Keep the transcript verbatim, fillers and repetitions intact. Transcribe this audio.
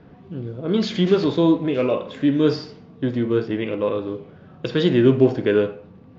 ya I mean streamers also make a lot streamers YouTubers they make a lot also especially they do both together